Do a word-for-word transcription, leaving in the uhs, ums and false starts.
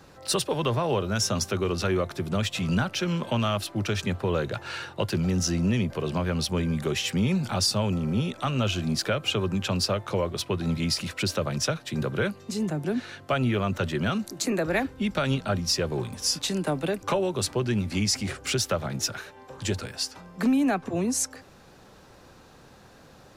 Co spowodowało renesans tego rodzaju aktywności i na czym ona współcześnie polega? O tym między innymi porozmawiam z moimi gośćmi, a są nimi Anna Żylińska, przewodnicząca Koła Gospodyń Wiejskich w Przystawańcach. Dzień dobry. Dzień dobry. Pani Jolanta Dziemian. Dzień dobry. I pani Alicja Wołyniec. Dzień dobry. Koło Gospodyń Wiejskich w Przystawańcach. Gdzie to jest? Gmina Puńsk.